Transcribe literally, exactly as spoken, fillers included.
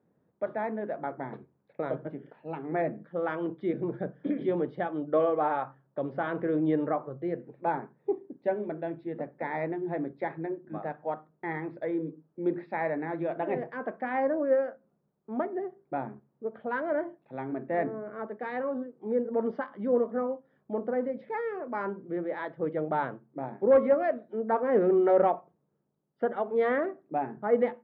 bắt tay nơi tại bạc bàn lặng men lặng chiêng chiêng mà chạm đôi bà cầm san cái đường nhìn rọc đầu tiên bà chẳng mình đang chia ta cài nâng hay mà chặt nâng ta quạt ăn ấy mình sai là nào giờ đang này à ta cài đó mất đấy bà nó kháng rồi đấy kháng mình tên à ta cài nó miền bồn xạ vô được không một tay thì khác bàn vì vì ai thôi chẳng bàn bà rồi dưỡng ấy đang ấy nở rọc sân ốc nhá bà hay nè